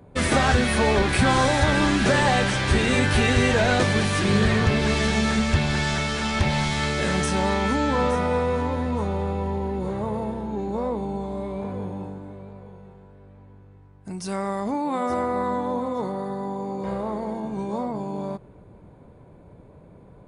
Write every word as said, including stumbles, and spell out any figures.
Fighting for a comeback, pick it up with you. And oh, oh, oh, oh, and oh, oh.